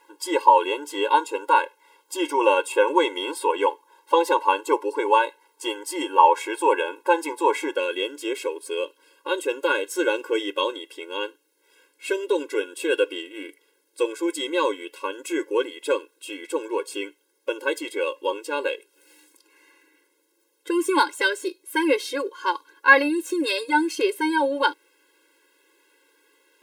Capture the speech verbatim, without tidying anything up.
系好连结安全带，记住了全为民所用，方向盘就不会歪。谨记老实做人、干净做事的廉洁守则，安全带自然可以保你平安。生动准确的比喻，总书记妙语谈治国理政，举重若轻。本台记者王佳磊。中新网消息，三月十五号，二零一七年央视三幺五晚